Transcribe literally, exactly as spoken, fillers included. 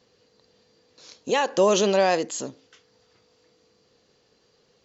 я тоже нравится